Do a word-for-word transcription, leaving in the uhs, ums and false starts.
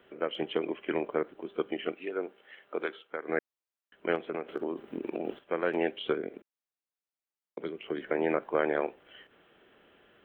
w dalszym ciągu w kierunku artykułu sto pięćdziesiąt jeden kodeksu karnego, mające na celu ustalenie, czy tego człowieka nie nakłaniał